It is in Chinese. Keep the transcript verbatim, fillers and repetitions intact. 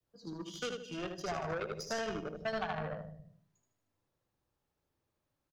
族是指讲维语森语的芬兰人。